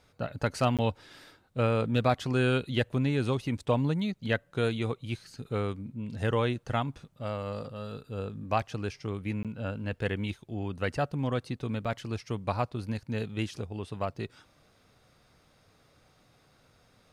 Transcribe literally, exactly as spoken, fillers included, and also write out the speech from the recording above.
Так, так само е, ми бачили, як вони є зовсім втомлені, як його, їх е, герой Трамп е, е, бачили, що він не переміг у двадцятому році, то ми бачили, що багато з них не вийшли голосувати